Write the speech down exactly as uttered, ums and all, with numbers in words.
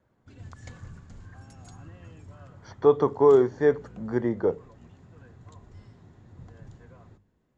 Что такое эффект Грига?